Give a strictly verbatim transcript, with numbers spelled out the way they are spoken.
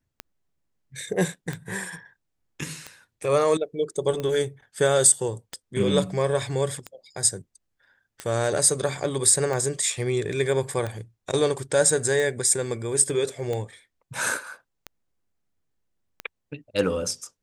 طب انا اقول لك نكته برضو ايه فيها اسقاط. بيقول لك امم. مره حمار في فرح اسد. فالاسد راح قال له بس انا ما عزمتش حمير، ايه اللي جابك فرحي؟ قال له انا كنت اسد زيك بس لما اتجوزت بقيت حمار. حلو يا اسطى.